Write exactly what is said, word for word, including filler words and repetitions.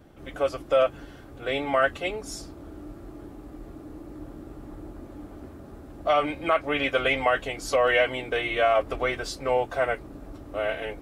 because of the lane markings. Um, not really the lane markings, sorry, I mean the uh, the way the snow kind of uh,